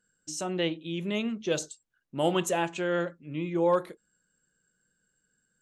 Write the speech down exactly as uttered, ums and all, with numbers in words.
Sunday evening, just moments after New York